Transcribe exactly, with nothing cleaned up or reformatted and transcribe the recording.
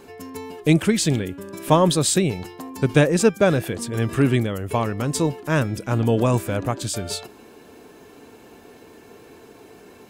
Increasingly, farms are seeing that there is a benefit in improving their environmental and animal welfare practices.